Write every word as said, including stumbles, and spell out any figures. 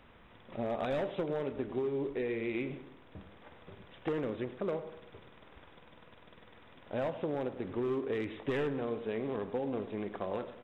Uh, I also wanted to glue a stair nosing. Hello. I also wanted to glue a stair nosing, or a bull nosing they call it,